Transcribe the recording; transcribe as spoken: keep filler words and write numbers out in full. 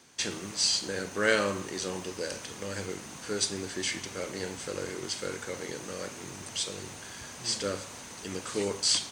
Now Brown is onto that, and I have a person in the fishery department, a young fellow who was photocopying at night and selling stuff in the courts.